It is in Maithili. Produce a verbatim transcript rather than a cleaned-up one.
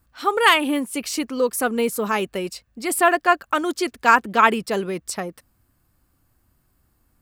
हमरा एहन शिक्षित लोकसभ नहि सोहाइत अछि जे सड़कक अनुचित कात गाड़ी चलबैत छथि।